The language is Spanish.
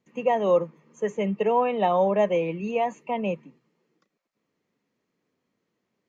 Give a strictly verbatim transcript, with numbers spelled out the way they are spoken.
investigador se centró en la obra de Elias Canetti.